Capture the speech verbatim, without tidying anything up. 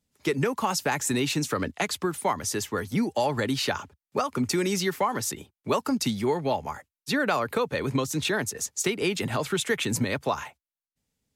Get no-cost vaccinations from an expert pharmacist where you already shop. Welcome to an easier pharmacy. Welcome to your Walmart. Zero dollar copay with most insurances. State age and health restrictions may apply.